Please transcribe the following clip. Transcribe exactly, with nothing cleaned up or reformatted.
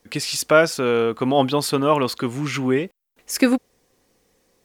Qu'est-ce qui se passe euh, comme ambiance sonore lorsque vous jouez? Ce que vous